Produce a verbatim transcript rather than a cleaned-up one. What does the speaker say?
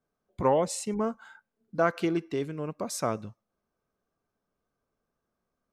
próxima da que ele teve no ano passado.